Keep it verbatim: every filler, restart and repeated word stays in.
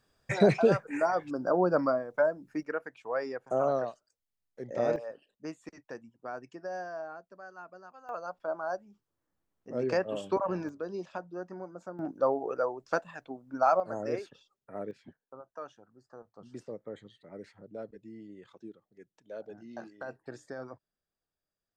انا اللعب من اول لما فاهم في جرافيك شويه في حركه. اه انت عارف آه دي الستة دي. بعد كده قعدت بقى العب العب العب العب فاهم عادي. اللي أيوة كانت اسطوره بالنسبه لي لحد دلوقتي مثلا لو لو اتفتحت وبنلعبها ما تضايقش. عارفها تلتاشر بيس تلتاشر بيس تلتاشر عارفها. اللعبه دي خطيره بجد. اللعبه دي بتاعت كريستيانو